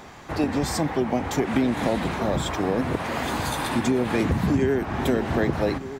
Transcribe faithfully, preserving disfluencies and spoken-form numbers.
They just simply went to it being called the Cross Tour. You do have a clear third brake light.